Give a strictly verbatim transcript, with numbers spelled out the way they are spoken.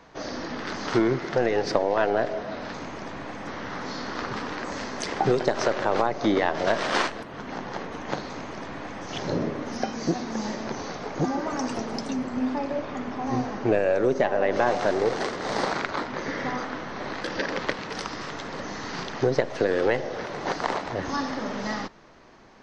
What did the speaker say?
หืมมาเรียนสองวันแล้วรู้จักสภาวะกี่อย่างแล้วเนอรู้จักอะไรบ้างตอนนี้รู้จักเผลอไหม